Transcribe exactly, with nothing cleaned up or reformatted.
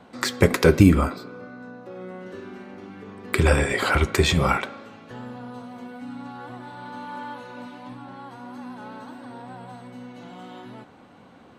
expectativas que la de dejarte llevar.